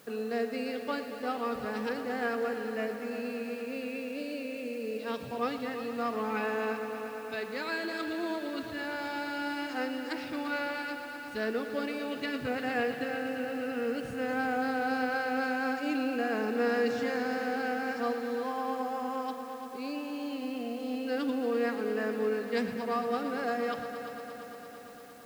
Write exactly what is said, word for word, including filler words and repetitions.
الذي قدر فهدى والذي أخرج المرعى فجعله غثاء أحوى سنقرئك فلا تنسى إلا ما شاء الله إنه يعلم الجهر وما يخفى